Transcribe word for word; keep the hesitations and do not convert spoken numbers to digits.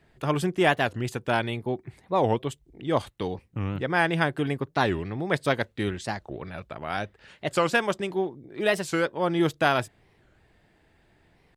Halusin tietää, että mistä tämä niinku vauhoitus johtuu. Mm. Ja mä en ihan kyllä niinku tajunnut. Mun mielestä se on aika tylsää kuunneltavaa. Et, et se on semmoista, niinku, yleensä se on just täällä